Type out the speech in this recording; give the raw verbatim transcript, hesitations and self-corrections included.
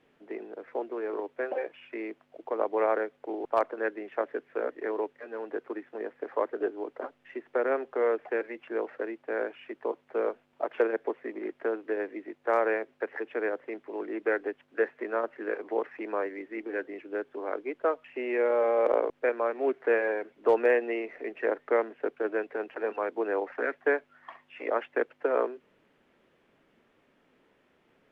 din fonduri europene și cu colaborare cu parteneri din șase țări europene unde turismul este foarte dezvoltat și sperăm că serviciile oferite și tot acele posibilități de vizitare, petrecerea timpului liber, deci destinațiile vor fi mai vizibile din județul Harghita și uh, pe mai multe domenii încercăm să prezentăm cele mai bune oferte și așteptăm